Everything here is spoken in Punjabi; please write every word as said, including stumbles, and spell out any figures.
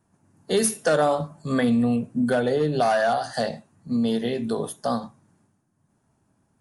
ਇਸ ਤਰ੍ਹਾਂ ਮੈਨੂੰ ਗਲੇ ਲਾਇਆ ਹੈ ਮੇਰੇ ਦੋਸਤਾਂ